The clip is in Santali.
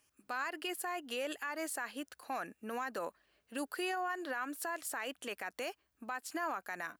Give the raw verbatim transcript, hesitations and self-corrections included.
ᱵᱟᱨ ᱜᱮᱥᱟᱭ ᱜᱮᱞ ᱟᱨᱮ ᱥᱟᱹᱦᱤᱛ ᱠᱷᱚᱱ ᱱᱚᱣᱟ ᱫᱚ ᱨᱩᱠᱷᱤᱭᱟᱹᱣᱟᱱ ᱨᱟᱢᱥᱟᱨ ᱥᱟᱭᱤᱴ ᱞᱮᱠᱟᱛᱮ ᱵᱟᱪᱷᱱᱟᱣ ᱟᱠᱟᱱᱟ ᱾